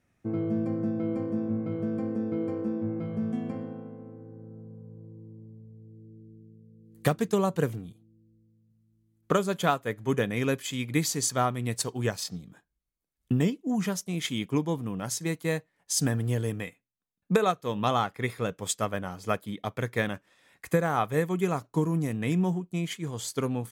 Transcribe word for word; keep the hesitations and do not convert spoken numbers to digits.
Kapitola první. Pro začátek bude nejlepší, když si s vámi něco ujasním. Nejúžasnější klubovnu na světě jsme měli my. Byla to malá krychle postavená z latí a prken, která vévodila koruně nejmohutnějšího stromu v